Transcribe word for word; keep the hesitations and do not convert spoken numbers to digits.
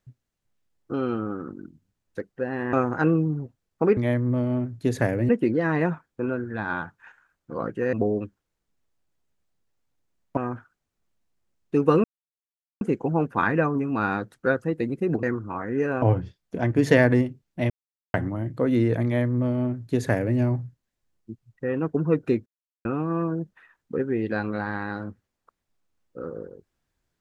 Ừm, Thực ra ờ, anh không biết em ờ, chia sẻ với nói chuyện với ai đó, cho nên là gọi cho em buồn. Ờ, Tư vấn thì cũng không phải đâu, nhưng mà thực ra thấy tự nhiên thấy buồn em hỏi. ờ, ôi anh cứ share đi, em rảnh mà, có gì anh em ờ, chia sẻ với nhau. Thế nó cũng hơi kỳ nó, bởi vì rằng là ờ,